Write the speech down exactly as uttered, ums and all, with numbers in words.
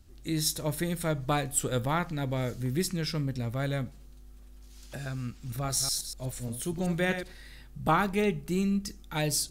ist auf jeden Fall bald zu erwarten, aber wir wissen ja schon mittlerweile, ähm, was auf uns zukommen wird. Bargeld dient als